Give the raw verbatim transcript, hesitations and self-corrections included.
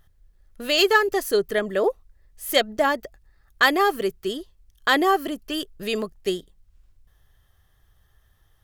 వేదాంత సూత్రంలో శబ్దాద్ అనావృత్తి అనావృత్తి విముక్తి.